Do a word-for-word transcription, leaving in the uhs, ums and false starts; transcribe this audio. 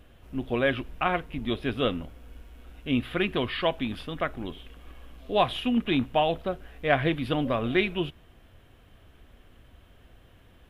no Colégio Arquidiocesano, em frente ao Shopping Santa Cruz. O assunto em pauta é a revisão da Lei dos